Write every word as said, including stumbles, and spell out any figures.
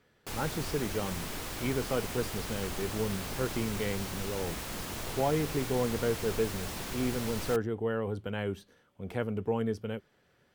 Manchester City, John, either side of Christmas now, they've won thirteen games in a row, quietly going about their business, even when Sergio Aguero has been out, when Kevin De Bruyne has been out.